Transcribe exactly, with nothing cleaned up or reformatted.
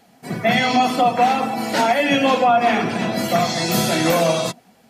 Em uma só voz, a Ele louvaremos. Toque no Senhor.